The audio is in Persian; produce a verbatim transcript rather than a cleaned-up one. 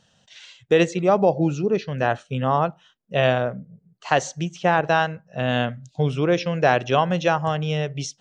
برزیلیا با حضورشون در فینال تثبیت کردن حضورشون در جام جهانی بیست